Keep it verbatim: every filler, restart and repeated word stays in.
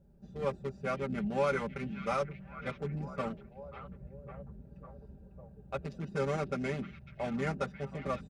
associado à memória, ao aprendizado e à cognição. A testosterona também aumenta as concentrações